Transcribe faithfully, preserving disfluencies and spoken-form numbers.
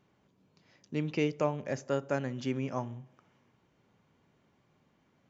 Lim Kay Tong Esther Tan and Jimmy Ong